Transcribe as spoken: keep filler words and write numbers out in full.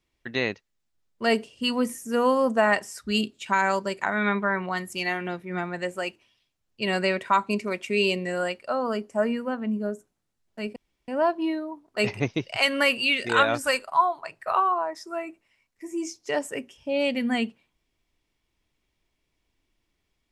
Or did. Like he was still that sweet child. Like I remember in one scene, I don't know if you remember this, like, you know, they were talking to a tree and they're like, "Oh, like tell you love," and he goes, like, "I love you." Like, and like you, I'm Yeah. just like, oh my gosh, like, because he's just a kid and like